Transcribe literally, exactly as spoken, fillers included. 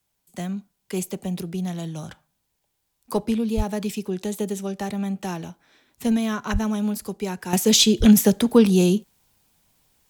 Tem că este pentru binele lor. Copilul ei avea dificultăți de dezvoltare mentală. Femeia avea mai mulți copii acasă și în sătucul ei